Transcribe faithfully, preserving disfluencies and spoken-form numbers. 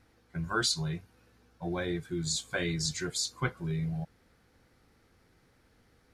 Conversely, a wave whose phase drifts quickly will